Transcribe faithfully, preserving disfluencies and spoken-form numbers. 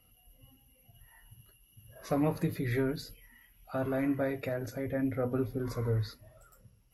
Some of the fissures are lined by calcite and rubble fills others.